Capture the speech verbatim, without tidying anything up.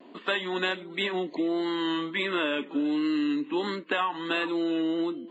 فينبئكم بما كنتم تعملون.